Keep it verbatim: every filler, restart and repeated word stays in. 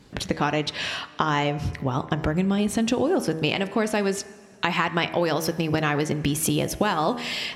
to the cottage, I, well, I'm bringing my essential oils with me. And of course I was, I had my oils with me when I was in B C as well.